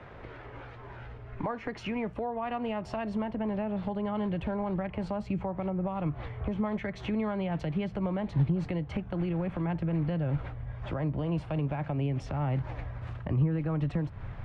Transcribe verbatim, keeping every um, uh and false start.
Martrix Junior four wide on the outside is Menta Benedetta holding on into turn one. Brad Keselowski four on the bottom. Here's Martrix Junior on the outside. He has the momentum. He's going to take the lead away from Menta Benedetta. So Ryan Blaney's fighting back on the inside. And here they go into turns.